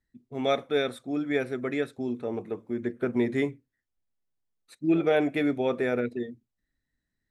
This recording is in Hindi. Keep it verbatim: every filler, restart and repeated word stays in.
हमारा तो यार स्कूल भी ऐसे बढ़िया स्कूल था, मतलब कोई दिक्कत नहीं थी। स्कूल वैन के भी बहुत यार ऐसे